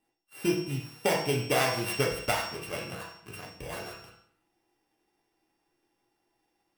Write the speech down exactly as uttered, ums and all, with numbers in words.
fifty fucking thousand steps backwards right now.